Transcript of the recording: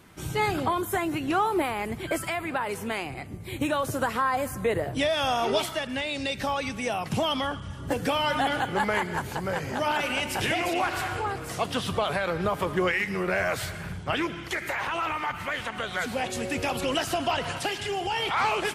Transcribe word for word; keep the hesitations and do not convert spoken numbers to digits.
Saying. All I'm saying that your man is everybody's man. He goes to the highest bidder. Yeah, what's that name they call you? The uh, plumber, the gardener? The maintenance man. Right, it's You catchy. know what? What? I've just about had enough of your ignorant ass. Now you get the hell out of my place of business. You actually think I was gonna let somebody take you away? Out!